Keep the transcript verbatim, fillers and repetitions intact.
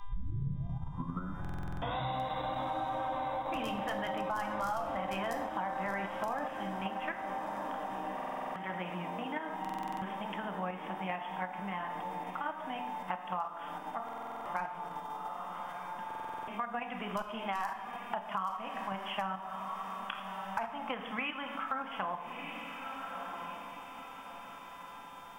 Meeting from the divine love that is our very source in nature. Under Lady Athena, listening to the voice of the Ashtar Command, Cosmic Pep Talks, or Christ. We're going to be looking at a topic which um, I think is really crucial